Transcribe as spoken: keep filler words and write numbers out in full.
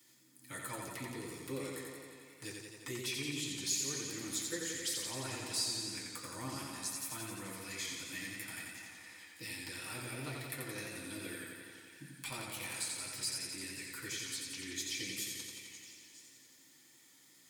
are called the people of the book, that they changed and distorted their own scriptures. So all I had to send the Quran as the final revelation to mankind. And uh, I'd, I'd like to cover that in another podcast about this idea that Christians and Jews changed